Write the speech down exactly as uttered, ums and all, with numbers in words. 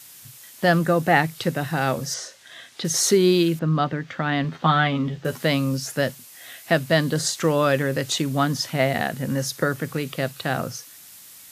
them go back to the house to see the mother try and find the things that have been destroyed or that she once had in this perfectly kept house.